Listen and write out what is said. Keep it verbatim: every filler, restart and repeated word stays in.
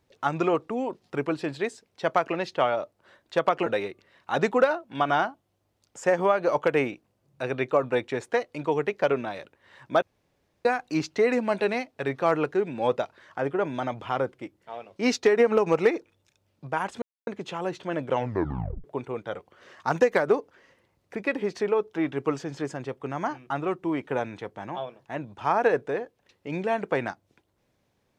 అందులో two triple centuries చెపాక్లోనే స్టా చెపాక్లో అయ్యాయి. అది కూడా మన సెహ్వాగ్ ఒకటి రికార్డ్ బ్రేక్ చేస్తే ఇంకొకటి కరుణ్ నాయర్. మరి ఈ స్టేడియం అంటేనే రికార్డులకు మోత, అది కూడా మన భారత్కి. ఈ స్టేడియంలో మురళి బ్యాట్స్మెన్కి చాలా ఇష్టమైన గ్రౌండ్ చెప్పుకుంటూ ఉంటారు. అంతేకాదు క్రికెట్ హిస్టరీలో త్రీ ట్రిపుల్ సెంచరీస్ అని చెప్పుకున్నామా, అందులో టూ ఇక్కడ అని చెప్పాను. అండ్ భారత్ ఇంగ్లాండ్ పైన